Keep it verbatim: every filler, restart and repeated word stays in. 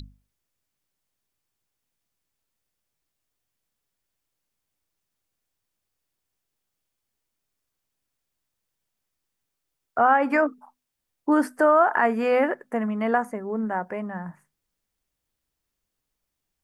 Ay, yo justo ayer terminé la segunda apenas.